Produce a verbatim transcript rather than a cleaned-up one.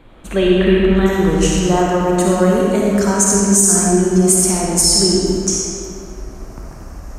Playgroup Language Laboratory and Custom Design Media Status Suite.